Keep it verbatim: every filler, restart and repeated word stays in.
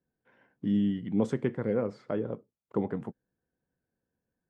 Y no sé qué carreras haya como que